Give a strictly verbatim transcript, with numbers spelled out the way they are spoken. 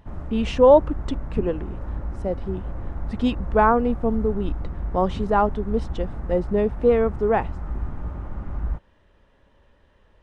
"Be sure particularly," said he, "to keep Brownie from the wheat. While she's out of mischief, there's no fear of the rest."